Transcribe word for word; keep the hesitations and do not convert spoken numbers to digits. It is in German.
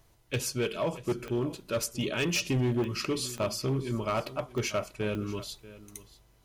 Es wird auch betont, dass die einstimmige Beschlussfassung im Rat abgeschafft werden muss.